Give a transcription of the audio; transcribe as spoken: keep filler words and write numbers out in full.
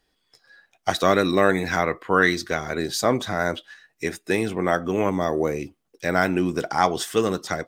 I started learning how to praise God. And sometimes if things were not going my way and I knew that I was feeling a type